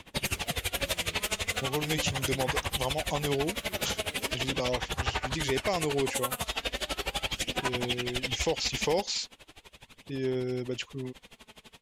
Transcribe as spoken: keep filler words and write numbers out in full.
En gros, le mec il me demande vraiment un euro. Je lui dis, bah, je lui dis que j'avais pas un euro, tu vois. Euh, il force, il force. Et euh, bah, du coup,